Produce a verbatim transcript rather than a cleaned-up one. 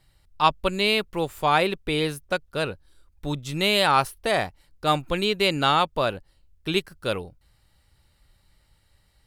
अपने profile page तक्कर पुज्जने आस्तै कंपनी दे नांऽ पर क्लिक करो।